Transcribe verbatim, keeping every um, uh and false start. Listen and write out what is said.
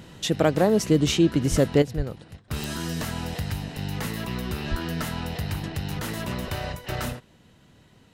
В нашей программе следующие пятьдесят пять минут.